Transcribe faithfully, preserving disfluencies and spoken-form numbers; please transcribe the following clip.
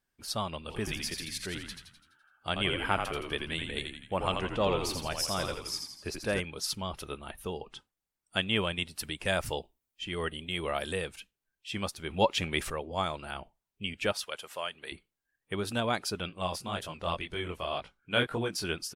sun on the busy city street. I knew it had to have been me. One hundred dollars for my silence. This dame was smarter than I thought. I knew I needed to be careful. She already knew where I lived. She must have been watching me for a while now. Knew just where to find me. It was no accident last night on Derby Boulevard. No coincidence